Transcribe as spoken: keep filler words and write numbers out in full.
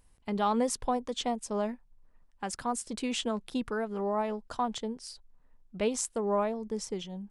And on this point the Chancellor, as constitutional keeper of the royal conscience, based the royal decision.